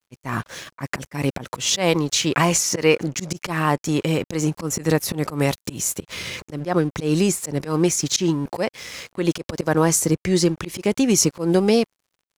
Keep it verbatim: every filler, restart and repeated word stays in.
a calcare i palcoscenici, a essere giudicati e presi in considerazione come artisti. Ne abbiamo in playlist, ne abbiamo messi cinque, quelli che potevano essere più esemplificativi secondo me